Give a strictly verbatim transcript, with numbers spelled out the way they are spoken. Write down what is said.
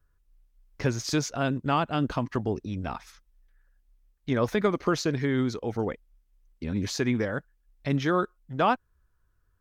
because it's just un- not uncomfortable enough. You know, think of the person who's overweight. You know, you're sitting there and you're not